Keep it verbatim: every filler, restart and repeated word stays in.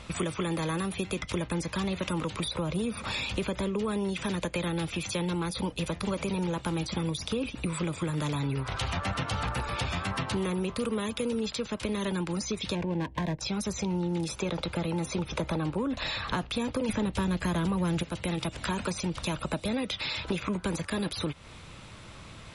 volavolan-dalàna amin'ny fitetim-polam-panjakana efatra amby roapolo sy roa arivo efa talohan'ny fanatanterana ny fifidianana matso efa tonga teny amin'ny lampamaitso Nanosy io volavolan-dalàna io. Nanome toromarika ny ministra fampianarana ambony sy fikarohana ara-tsiansa sy ny ministera toe-karena sy ny fitantanam-bola ampianto ny fanapahana karama ho an'ireo mpampianatra mpikaroka sy ny mpikaroka mpampianatra ny filoham-panjakana mpisolo